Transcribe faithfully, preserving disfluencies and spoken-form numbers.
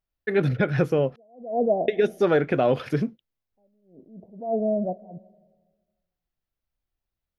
생각도 나가서 맞아, 맞아. "이겼어." 막 이렇게 나오거든. 아니 이 도박은 약간